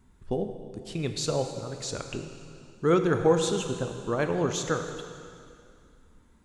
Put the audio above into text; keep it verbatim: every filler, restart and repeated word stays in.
Fulk, the king himself not excepted, rode their horses without bridle or stirrup.